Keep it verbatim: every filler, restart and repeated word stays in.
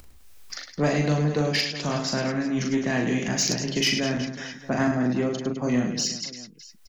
و ادامه داشت تا افسران نیروی دریایی اسلحه کشیدند و عملیات به پایان رسید.